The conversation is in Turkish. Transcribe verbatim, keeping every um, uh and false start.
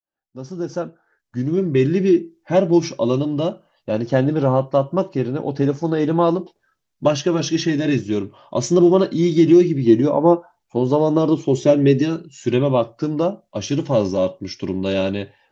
nasıl desem, günümün belli bir her boş alanımda yani kendimi rahatlatmak yerine o telefonu elime alıp başka başka şeyler izliyorum. Aslında bu bana iyi geliyor gibi geliyor ama son zamanlarda sosyal medya süreme baktığımda aşırı fazla artmış durumda yani.